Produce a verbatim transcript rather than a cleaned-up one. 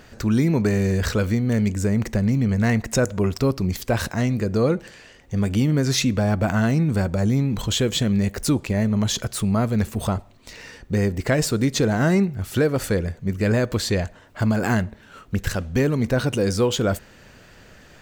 בתולים או בחלבים מגזעים קטנים עם עיניים קצת בולטות ומפתח עין גדול, הם מגיעים עם איזושהי בעיה בעין, והבעלים חושב שהם נעקצו, כי העין ממש עצומה ונפוחה. בבדיקה יסודית של העין, הפלא ופלא, מתגלה הפושע, המלען, מתחבא לו מתחת לאזור של האף...